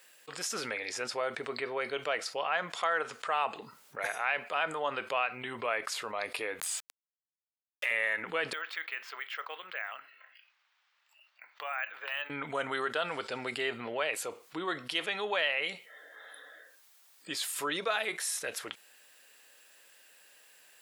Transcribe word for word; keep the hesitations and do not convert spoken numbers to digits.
This doesn't make any sense. Why would people give away good bikes? Well, I'm part of the problem, right? I'm, I'm the one that bought new bikes for my kids. And well, there were two kids, so we trickled them down. But then when we were done with them, we gave them away. So we were giving away these free bikes. That's what